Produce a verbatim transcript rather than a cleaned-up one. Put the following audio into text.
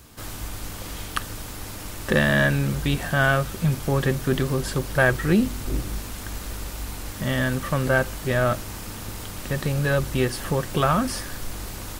Then we have imported Beautiful Soup library, and from that we are getting the P S four class.